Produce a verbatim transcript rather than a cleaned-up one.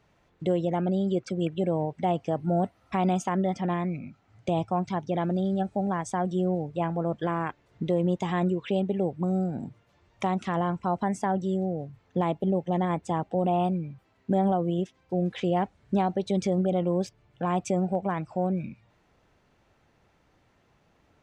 โดยเยอรมนียึดทวีปยุโรปได้เกือบหมดภายในสามเดือนเท่านั้นแต่กองทัพเยอรมนียังคงล่าชาวยิวอย่างบ่ลดละโดยมีทหารยูเครนเป็นลูกมือการฆ่าล้างเผ่าพันธุ์ชาวยิวไหลเป็นลูกระนาดจากโปแลนด์เมืองลาวิฟกรุงเคียฟยาวไปจนถึงเบลารุสหลายถึงหกล้านคน